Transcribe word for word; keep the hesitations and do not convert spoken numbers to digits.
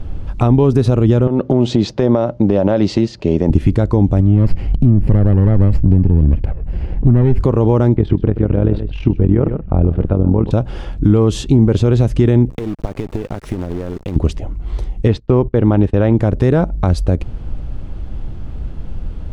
Ambos desarrollaron un sistema de análisis que identifica compañías infravaloradas dentro del mercado. Una vez corroboran que su precio real es superior al ofertado en bolsa, los inversores adquieren el paquete accionarial en cuestión. Esto permanecerá en cartera hasta que